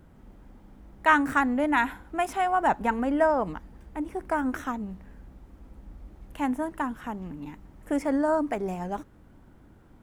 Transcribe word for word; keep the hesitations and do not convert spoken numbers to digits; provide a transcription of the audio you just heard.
กลางคันด้วยนะไม่ใช่ว่าแบบยังไม่เริ่มอ่ะอันนี้คือกลางคันแคนเซิลกลางคันอย่างเงี้ยคือฉันเริ่มไปแล้วแล้ว